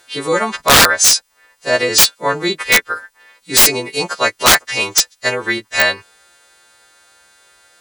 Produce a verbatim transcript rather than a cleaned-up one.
He wrote on papyrus, that is, on reed paper, using an ink like black paint and a reed pen.